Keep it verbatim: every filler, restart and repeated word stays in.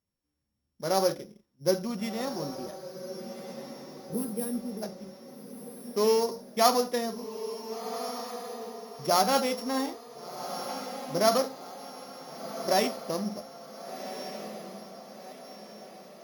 बराबर के नहीं? दद्दू जी ने बोल दिया, बहुत ज्ञान की बात थी। तो क्या बोलते हैं वो, ज्यादा बेचना है, बराबर प्राइस कम कर।